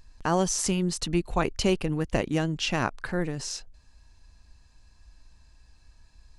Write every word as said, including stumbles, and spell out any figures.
Alice seems to be quite taken with that young chap, Curtis.